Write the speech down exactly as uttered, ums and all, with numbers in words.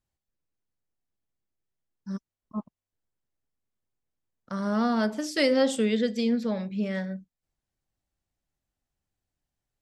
啊，它所以它属于是惊悚片。